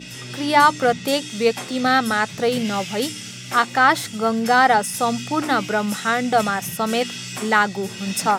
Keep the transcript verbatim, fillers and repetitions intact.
क्रिया प्रत्येक व्यक्तिमा मात्रै नभई आकाशगङ्गा र सम्पूर्ण ब्रह्माण्डमा समेत लागु हुन्छ।